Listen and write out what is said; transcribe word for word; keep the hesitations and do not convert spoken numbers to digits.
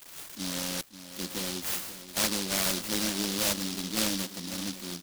uh, because otherwise they don't really have anything going at the moment.